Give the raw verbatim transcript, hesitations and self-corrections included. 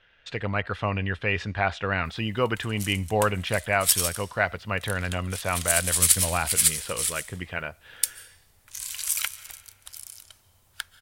stick a microphone in your face and pass it around. So you go between being bored and checked out to like, oh crap, it's my turn. I know I'm going to sound bad and everyone's going to laugh at me. So it was like, could be kind of